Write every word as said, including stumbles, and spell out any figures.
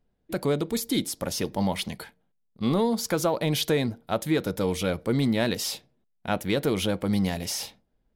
такое допустить?» – спросил помощник. «Ну, – сказал Эйнштейн, – ответы-то уже поменялись». «Ответы уже поменялись».